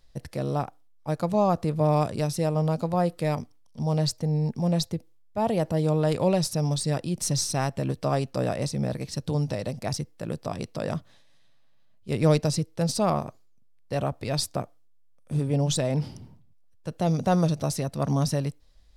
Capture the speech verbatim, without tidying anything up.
hetkellä aika vaativaa ja siellä on aika vaikea monesti, monesti pärjätä, jollei ole semmoisia itsesäätelytaitoja esimerkiksi ja tunteiden käsittelytaitoja, joita sitten saa terapiasta hyvin usein. Tämmöiset asiat varmaan selittyvät.